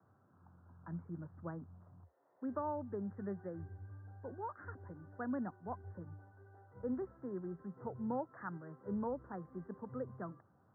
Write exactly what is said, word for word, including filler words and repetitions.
And she must wait. We've all been to the zoo, but what happens when we're not watching? In this series, we put more cameras in more places the public don't